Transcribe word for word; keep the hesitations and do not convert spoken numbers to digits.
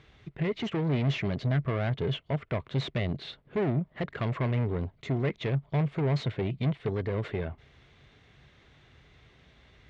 He purchased all the instruments and apparatus of Doctor Spence, who had come from England to lecture on philosophy in Philadelphia.